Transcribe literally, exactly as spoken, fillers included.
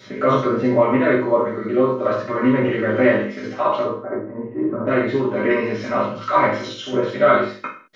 kasutada siinkohal minevikuvormi, kuigi loodetavasti pole nimekiri veel täielik, sest Haapsalust pärit ministrid on midagi suurt ja teenises sõna kaheksas suures finaalis.